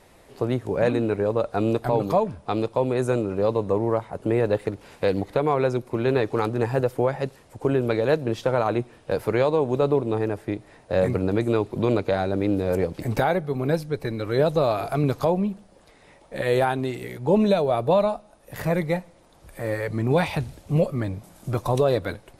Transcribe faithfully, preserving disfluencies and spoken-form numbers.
دي وقال ان الرياضه امن قومي. امن قومي, أمن قومي. اذا الرياضه ضروره حتميه داخل المجتمع، ولازم كلنا يكون عندنا هدف واحد في كل المجالات بنشتغل عليه في الرياضه، وده دورنا هنا في برنامجنا ودورنا كاعلاميين رياضيين. انت عارف بمناسبه ان الرياضه امن قومي، يعني جمله وعباره خارجه من واحد مؤمن بقضايا بلده.